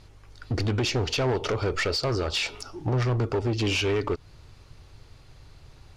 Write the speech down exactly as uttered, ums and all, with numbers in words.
Gdyby się chciało trochę przesadzać, można by powiedzieć, że jego